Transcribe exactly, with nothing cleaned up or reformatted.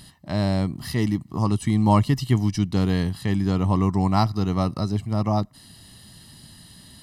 خیلی حالا توی این مارکتی که وجود داره خیلی داره حالا رونق داره و ازش میتونن راحت